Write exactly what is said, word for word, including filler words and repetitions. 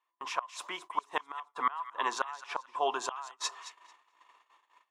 and shall speak with him mouth to mouth, and his eyes shall behold his eyes.